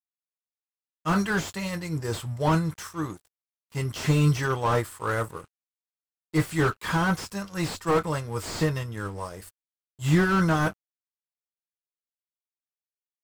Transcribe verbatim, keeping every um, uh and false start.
Understanding this one truth can change your life forever. If you're constantly struggling with sin in your life, you're not